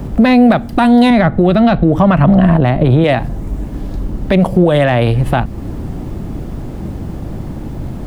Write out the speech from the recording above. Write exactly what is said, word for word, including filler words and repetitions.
แม่งแบบตั้งแง่กับกูตั้งแต่กูเข้ามาทำงานแล้วไอ้เหี้ยเป็นคุยอะไรสัตว์